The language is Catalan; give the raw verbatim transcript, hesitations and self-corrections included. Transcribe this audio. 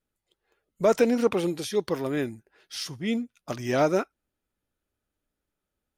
Va tenir representació al Parlament, sovint aliada